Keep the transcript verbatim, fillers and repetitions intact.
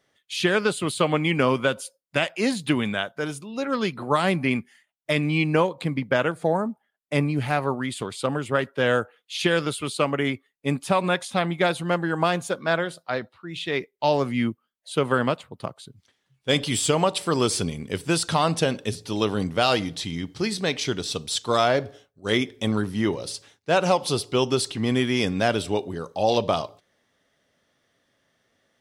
Share this with someone you know that's that is doing that, that is literally grinding, and you know it can be better for them, and you have a resource. Summer's right there. Share this with somebody. Until next time, you guys remember your mindset matters. I appreciate all of you so very much. We'll talk soon. Thank you so much for listening. If this content is delivering value to you, please make sure to subscribe, rate, and review us. That helps us build this community, and that is what we are all about.